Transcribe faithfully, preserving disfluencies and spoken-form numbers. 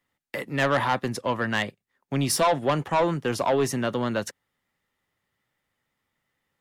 It never happens overnight. When you solve one problem, there's always another one that's